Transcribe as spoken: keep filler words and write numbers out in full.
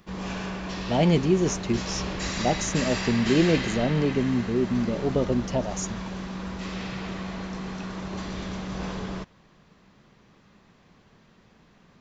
Weine dieses Typs wachsen auf den lehmig-sandigen Böden der oberen Terrassen.